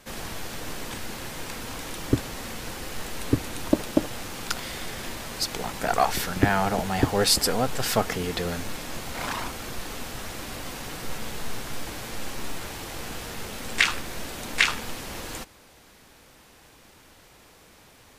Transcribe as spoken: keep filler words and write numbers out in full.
Just block that off for now. I don't want my horse to... What the fuck are you doing?